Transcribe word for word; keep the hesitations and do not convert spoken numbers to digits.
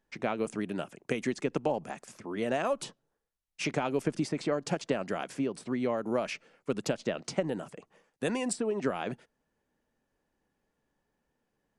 Chicago three to nothing. Patriots get the ball back. Three and out. Chicago fifty-six-yard touchdown drive. Fields three-yard rush for the touchdown. ten to nothing. Then the ensuing drive.